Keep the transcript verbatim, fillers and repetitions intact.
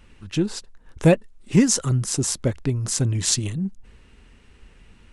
that his unsuspecting Sanusian